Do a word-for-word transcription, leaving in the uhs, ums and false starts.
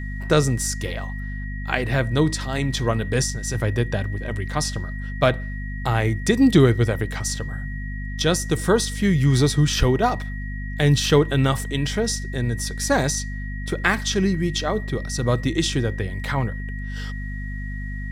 doesn't scale. I'd have no time to run a business if I did that with every customer. But I didn't do it with every customer. Just the first few users who showed up and showed enough interest in its success to actually reach out to us about the issue that they encountered.